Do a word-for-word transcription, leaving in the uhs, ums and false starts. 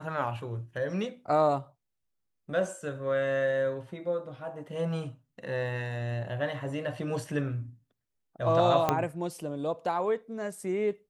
حسن عاشور، فاهمني؟ اه. بس و... وفي برضه حد تاني آه، اغاني حزينه، في مسلم، لو اه تعرفه. عارف مسلم اللي هو بتاع واتنسيت